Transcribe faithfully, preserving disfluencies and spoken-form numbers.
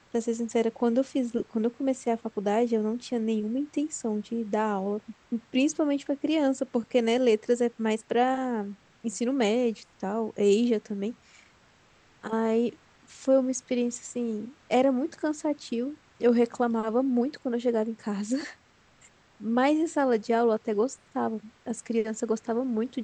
Pra ser sincera, quando eu fiz, quando eu comecei a faculdade, eu não tinha nenhuma intenção de dar aula, principalmente para criança, porque, né, letras é mais para ensino médio e tal, é E J A também. Aí foi uma experiência assim, era muito cansativo. Eu reclamava muito quando eu chegava em casa, mas em sala de aula eu até gostava. As crianças gostavam muito